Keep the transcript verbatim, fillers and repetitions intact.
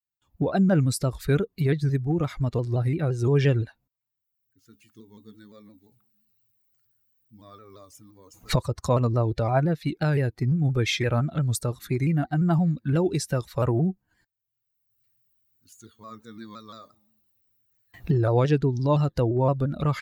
وأن المستغفر يجذب رحمة الله عز وجل. فقد قال الله تعالى في آية مبشرا المستغفرين أنهم لو استغفروا لوجدوا الله توابا رحيما.